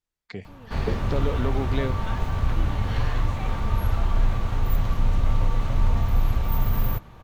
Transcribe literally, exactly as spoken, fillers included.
¿Qué? Esto lo, lo googleo.